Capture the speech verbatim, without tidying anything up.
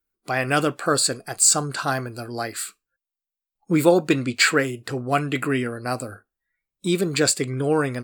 by another person at some time in their life. We've all been betrayed to one degree or another. Even just ignoring an